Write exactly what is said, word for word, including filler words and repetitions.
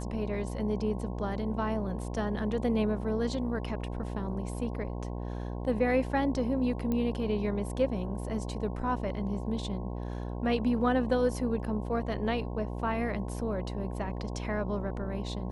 participators in the deeds of blood and violence done under the name of religion were kept profoundly secret. The very friend to whom you communicated your misgivings as to the prophet and his mission might be one of those who would come forth at night with fire and sword to exact a terrible reparation.